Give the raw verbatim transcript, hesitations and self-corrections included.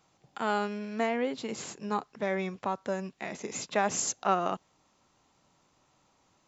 um marriage is not very important as it's just a